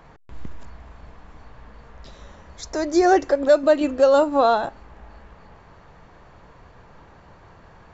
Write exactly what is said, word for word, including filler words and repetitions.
что делать когда болит голова